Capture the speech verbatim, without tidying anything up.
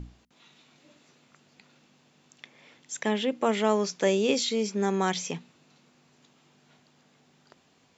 скажи пожалуйста есть жизнь на марсе